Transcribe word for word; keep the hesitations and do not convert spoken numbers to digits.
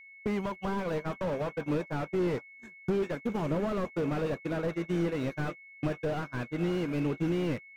ดีมากๆเลยครับต้องบอกว่าเป็นมื้อเช้าที่คืออย่างที่บอกนะว่าเราตื่นมาเราอยากกินอะไรดีๆอะไรอย่างเงี้ยครับมาเจออาหารที่นี่เมนูที่นี่